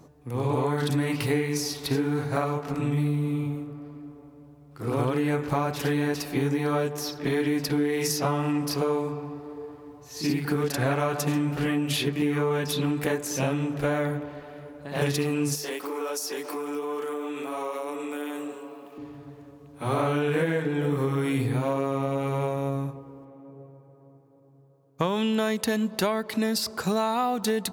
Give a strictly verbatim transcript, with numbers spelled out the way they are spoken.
Lord, make haste to help me. Gloria Patri et Filio et Spiritui Sancto, sicut erat in principio et nunc et semper, et in saecula saeculorum. Amen. Alleluia. O night and darkness, clouded